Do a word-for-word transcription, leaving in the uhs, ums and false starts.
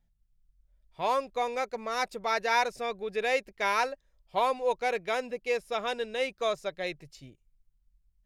हांगकांगक माछ बाजारसँ गुजरैत काल हम ओकर गन्धकेँ सहन नहि कऽ सकैत छी।